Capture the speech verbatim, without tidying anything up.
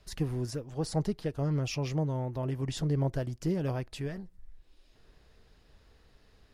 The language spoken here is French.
Est-ce que vous, vous ressentez qu'il y a quand même un changement dans, dans l'évolution des mentalités à l'heure actuelle ?